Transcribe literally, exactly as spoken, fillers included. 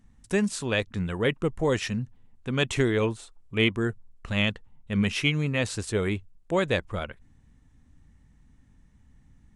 Then select in the right proportion the materials, labor, plant, and machinery necessary for that product.